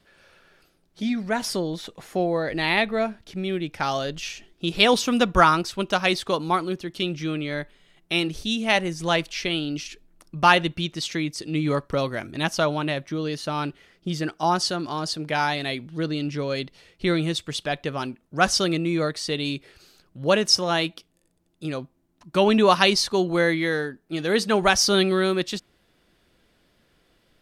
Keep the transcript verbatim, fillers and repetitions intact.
He wrestles for Niagara Community College. He hails from the Bronx, went to high school at Martin Luther King Junior, and he had his life changed by the Beat the Streets New York program. And that's why I wanted to have Julius on. He's an awesome, awesome guy, and I really enjoyed hearing his perspective on wrestling in New York City, what it's like, you know, going to a high school where you're, you know, there is no wrestling room. It's just